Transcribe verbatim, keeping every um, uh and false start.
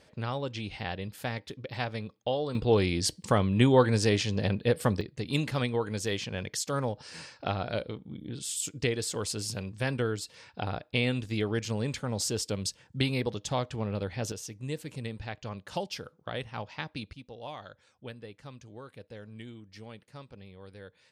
technology had, in fact, having all employees from new organization and from the, the incoming organization and external uh, data sources and vendors uh, and the original internal systems being able to talk to one another has a significant impact on culture, right? How happy people are when they come to work at their new joint company or their